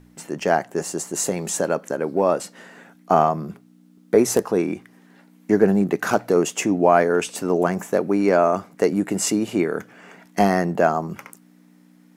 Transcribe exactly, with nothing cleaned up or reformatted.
The jack, this is the same setup that it was. Um, basically, you're going to need to cut those two wires to the length that we uh, that you can see here, and um,